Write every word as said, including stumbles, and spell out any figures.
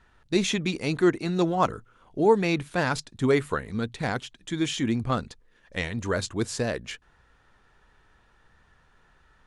They should be anchored in the water or made fast to a frame attached to the shooting punt and dressed with sedge.